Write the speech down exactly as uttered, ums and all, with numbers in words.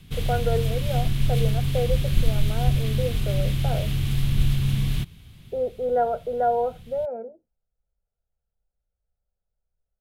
Y cuando él murió, salió una serie que se llama Invincible, ¿sabes? Y, y, la, y la voz de él